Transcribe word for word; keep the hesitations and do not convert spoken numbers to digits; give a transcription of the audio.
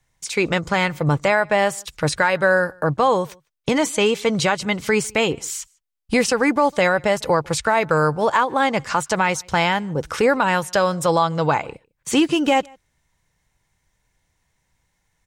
Treatment plan from a therapist, prescriber, or both in a safe and judgment-free space. Your Cerebral therapist or prescriber will outline a customized plan with clear milestones along the way, so you can get